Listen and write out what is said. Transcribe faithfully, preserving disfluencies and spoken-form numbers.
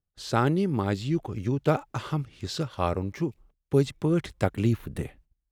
سانہِ ماضی یُک یوٗتاہ اہم حصہٕ ہارُن چُھ پٔزۍ پٲٹھۍ تکلیف دہ ۔